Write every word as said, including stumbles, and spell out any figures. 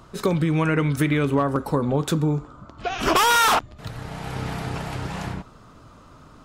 It's gonna be one of them videos where I record multiple.